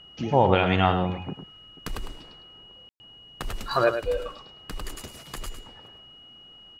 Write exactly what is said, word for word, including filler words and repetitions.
Oh, per la minato. Vabbè, è vero.